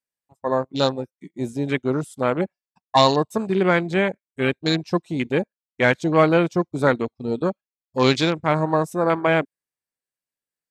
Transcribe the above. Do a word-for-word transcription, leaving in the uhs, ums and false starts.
falan filan da izleyince görürsün abi. Anlatım dili bence yönetmenin çok iyiydi. Gerçek olaylara çok güzel dokunuyordu. Oyuncunun performansına ben bayağı